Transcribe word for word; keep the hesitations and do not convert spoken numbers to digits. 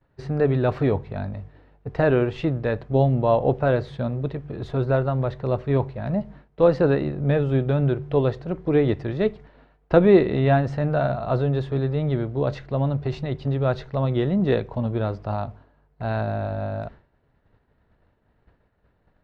içerisinde bir lafı yok yani. Terör, şiddet, bomba, operasyon bu tip sözlerden başka lafı yok yani. Dolayısıyla da mevzuyu döndürüp dolaştırıp buraya getirecek. Tabii yani senin de az önce söylediğin gibi bu açıklamanın peşine ikinci bir açıklama gelince konu biraz daha ee,